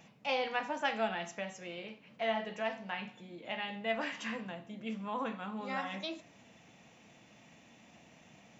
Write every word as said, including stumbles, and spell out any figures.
and my first time go on the expressway and I had to drive ninety and I never drive ninety before in my whole life